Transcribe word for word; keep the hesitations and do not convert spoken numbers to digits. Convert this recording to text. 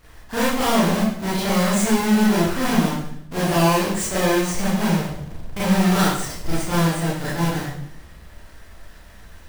Her father, the chassis of crime, was all exposed to her, and he must despise her forever.